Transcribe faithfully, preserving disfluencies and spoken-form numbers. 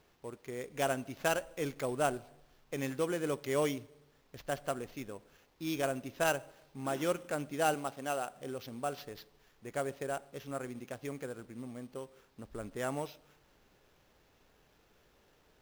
porque garantizar el caudal en el doble de lo que hoy está establecido y garantizar mayor cantidad almacenada en los embalses de cabecera es una reivindicación que desde el primer momento nos planteamos